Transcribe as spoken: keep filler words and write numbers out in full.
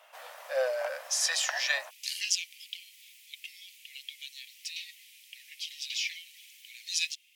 euh, ces sujets très importants autour de la domanialité, de l'utilisation, de la mise à disposition.